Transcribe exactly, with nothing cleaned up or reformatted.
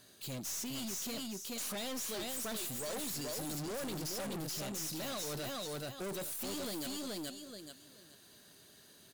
can't see, you can't, you can't translate fresh roses in the morning to something you can't smell, or the, or the, or the feeling of